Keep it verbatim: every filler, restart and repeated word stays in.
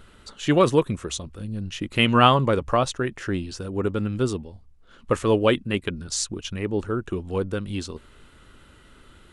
She was looking for something, and she came round by the prostrate trees that would have been invisible, but for the white nakedness which enabled her to avoid them easily.